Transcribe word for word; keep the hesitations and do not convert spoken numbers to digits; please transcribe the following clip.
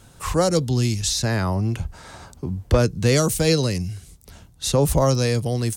incredibly sound, but they are failing. So far, they have only